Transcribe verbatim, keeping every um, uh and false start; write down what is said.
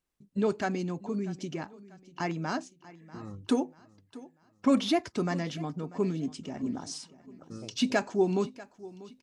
のためのコミュニティがあります、うん、と、プロジェクトマネジメントのコミュニティがあります。うん、資格を持っ